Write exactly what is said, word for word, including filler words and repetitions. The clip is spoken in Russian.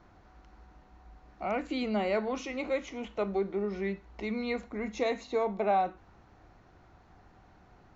афина я больше не хочу с тобой дружить ты мне включай все обратно